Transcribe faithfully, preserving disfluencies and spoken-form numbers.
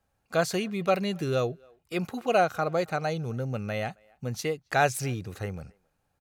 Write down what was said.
गासै बिबारनि दोआव एम्फौफोरा खारबाय थानाय नुनो मोननाया मोनसे गाज्रि नुथायमोन।